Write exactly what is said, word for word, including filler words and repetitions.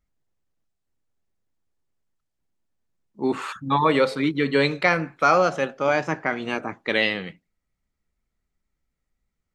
Uf, no, yo soy, yo, yo encantado de hacer todas esas caminatas, créeme.